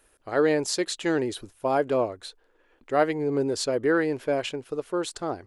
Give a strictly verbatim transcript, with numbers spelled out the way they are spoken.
I ran six journeys with five dogs, driving them in the Siberian fashion for the first time.